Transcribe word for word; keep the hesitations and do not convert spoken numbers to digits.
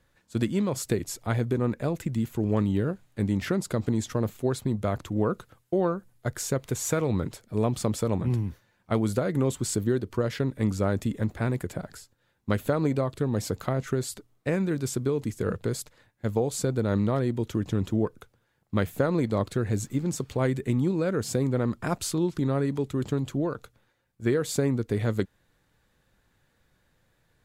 So the email states, I have been on L T D for one year and the insurance company is trying to force me back to work or accept a settlement, a lump sum settlement. Mm. I was diagnosed with severe depression, anxiety, and panic attacks. My family doctor, my psychiatrist, and their disability therapist have all said that I'm not able to return to work. My family doctor has even supplied a new letter saying that I'm absolutely not able to return to work. They are saying that they have a